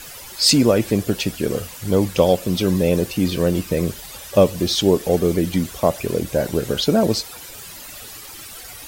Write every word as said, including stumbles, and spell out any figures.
sea life in particular. No dolphins or manatees or anything of this sort, although they do populate that river. So that was